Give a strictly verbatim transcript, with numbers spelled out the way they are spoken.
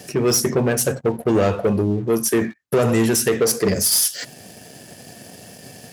que você começa a calcular quando você planeja sair com as crianças?